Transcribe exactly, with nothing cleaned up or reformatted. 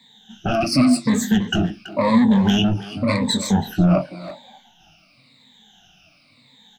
and this is specific to all the main branches of law.